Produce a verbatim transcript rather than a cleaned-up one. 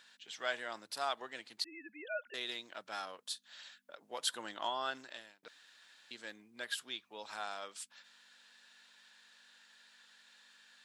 just right here on the top, we're going to continue to be updating about uh, what's going on, and even next week we'll have